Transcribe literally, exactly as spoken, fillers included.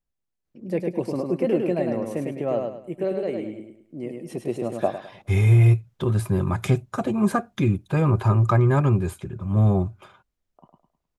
じゃあ結構その受ける受けないの線引きはいくらぐらいに設定してますか？えーっとですね、まあ、結果的にさっき言ったような単価になるんですけれども、